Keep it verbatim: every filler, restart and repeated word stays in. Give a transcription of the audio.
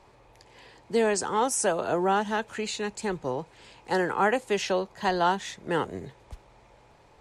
There is also a Radha Krishna temple and an artificial Kailash mountain.